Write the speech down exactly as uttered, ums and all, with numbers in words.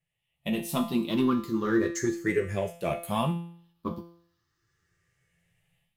And it's something anyone can learn at truth freedom health dot com.